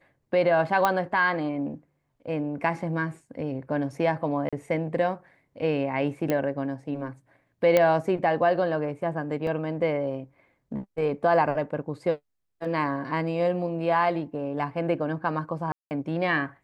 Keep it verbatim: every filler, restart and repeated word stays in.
Pero ya cuando estaban en, en calles más eh, conocidas como del centro, eh, ahí sí lo reconocí más. Pero sí, tal cual con lo que decías anteriormente de, de toda la repercusión a, a nivel mundial y que la gente conozca más cosas de Argentina,